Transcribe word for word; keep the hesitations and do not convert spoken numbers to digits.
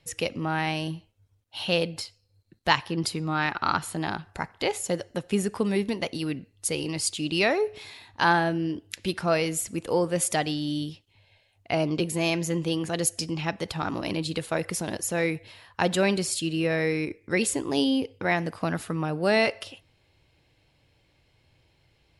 get my head back into my asana practice, so the physical movement that you would see in a studio, um, because with all the study and exams and things, I just didn't have the time or energy to focus on it. So I joined a studio recently around the corner from my work.